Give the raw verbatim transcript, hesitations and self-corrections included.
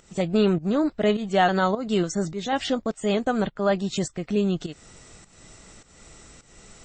С одним днем, проведя аналогию со сбежавшим пациентом наркологической клиники.